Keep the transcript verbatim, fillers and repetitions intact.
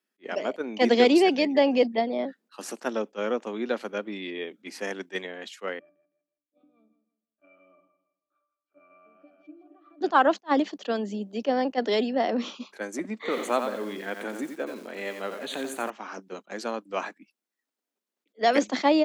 هي ب عامةً دي كانت بتبقى غريبة مسلية جدًا، جدًا. جدًا يعني. خاصةً لو الطيارة طويلة فده بي بيسهّل الدنيا شوية. وكان في مرّة حد اتعرّفت عليه في ترانزيت، دي كمان كانت غريبة أوي. ترانزيت دي بتبقى صعبة أوي، يعني الترانزيت ده م يعني ما بابقاش عايز أتعرّف على حد، بابقى عايز أقعد لوحدي. لأ بس كان تخيّل